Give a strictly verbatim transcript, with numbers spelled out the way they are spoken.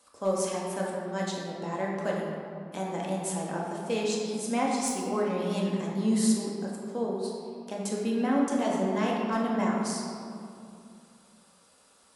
Close had suffered much in the battered pudding and the inside of the fish. His Majesty ordered him a new suit of clothes and to be mounted as a knight on a mouse.